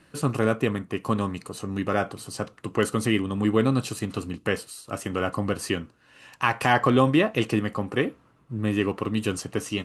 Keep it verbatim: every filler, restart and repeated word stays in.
son relativamente económicos, son muy baratos. O sea, tú puedes conseguir uno muy bueno en ochocientos mil pesos haciendo la conversión. Acá a Colombia, el que me compré me llegó por un millón setecientos mil.